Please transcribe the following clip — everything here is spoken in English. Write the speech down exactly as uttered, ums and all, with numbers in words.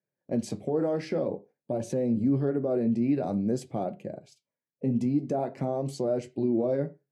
And support our show by saying you heard about Indeed on this podcast. Indeed.com slash Blue Wire.